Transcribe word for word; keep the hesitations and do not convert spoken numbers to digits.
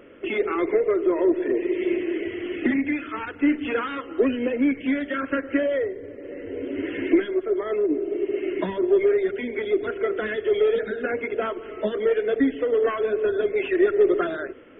की आंखों का ज़ौक़ है, इनकी खातिर चिराग बुझ नहीं किए जा सकते। मैं मुसलमान हूँ और वो मेरे यकीन के लिए बस करता है जो मेरे अल्लाह की किताब और मेरे नबी सल्लल्लाहु अलैहि वसल्लम की शरीयत में बताया है।